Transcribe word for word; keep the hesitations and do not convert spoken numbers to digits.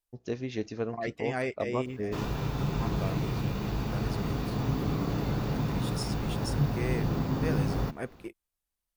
Não teve jeito, tiveram que aí tem aí, aí matar eles. É triste esses bichos assim, porque beleza, mas porque